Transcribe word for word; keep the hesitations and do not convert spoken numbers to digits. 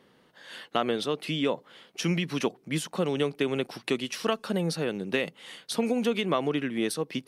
라면서 뒤이어 준비 부족, 미숙한 운영 때문에 국격이 추락한 행사였는데 성공적인 마무리를 위해서 비